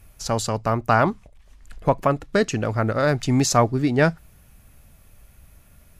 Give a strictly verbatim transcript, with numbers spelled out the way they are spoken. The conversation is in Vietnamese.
sáu sáu tám tám hoặc fanpage Chuyển động Hà Nội ép em chín mươi sáu quý vị nhé.